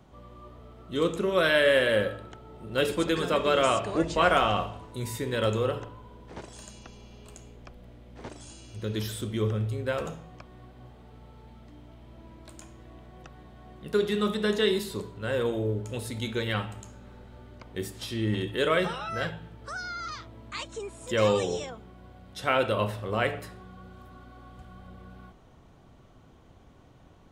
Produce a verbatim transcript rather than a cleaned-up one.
E outro é... Nós podemos agora upar a incineradora. Então deixa eu subir o ranking dela. Então de novidade é isso, né? Eu consegui ganhar este herói, né? Que é o Child of Light.